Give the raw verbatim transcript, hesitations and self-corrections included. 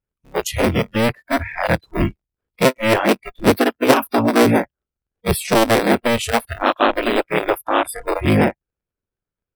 مجھے یہ دیکھ کر حیرت ہوئی کہ اے آئی کتنی ترقی یافتہ ہو گئی ہے۔ اس شعبے میں پیش رفت ناقابل یقین رفتار سے ہو رہی ہے۔